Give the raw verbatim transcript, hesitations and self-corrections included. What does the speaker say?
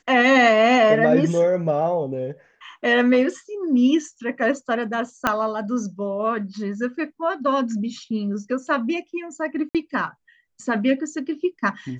É, é, É era mais meio, normal, né? era meio sinistra aquela história da sala lá dos bodes. Eu fiquei com a dó dos bichinhos, que eu sabia que iam sacrificar. Sabia que ia sacrificar.